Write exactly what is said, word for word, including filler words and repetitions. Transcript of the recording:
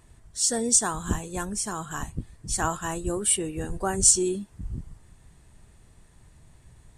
生小孩养小孩，小孩有血缘关系